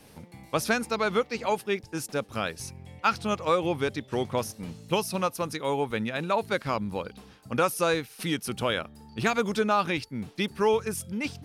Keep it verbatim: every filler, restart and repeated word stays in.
Was Fans dabei wirklich aufregt, ist der Preis. achthundert Euro wird die Pro kosten, plus hundertzwanzig Euro, wenn ihr ein Laufwerk haben wollt. Und das sei viel zu teuer. Ich habe gute Nachrichten, die Pro ist nicht